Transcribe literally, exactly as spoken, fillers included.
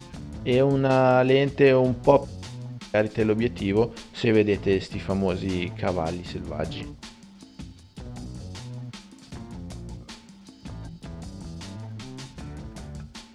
e una lente un po' più l'obiettivo se vedete sti famosi cavalli selvaggi.